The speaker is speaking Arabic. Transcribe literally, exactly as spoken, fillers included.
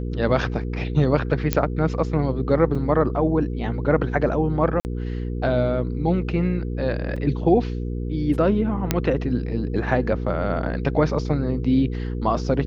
يا بختك يا بختك، في ساعات ناس اصلا ما بتجرب المره الاول، يعني مجرب الحاجه لاول مره. آه، ممكن آه، الخوف يضيع متعه ال- ال- الحاجه. فانت كويس اصلا ان دي ما اثرتش